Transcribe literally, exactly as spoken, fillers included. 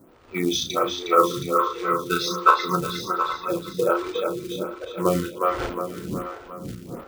You start to this moment, moment, moment, moment, moment.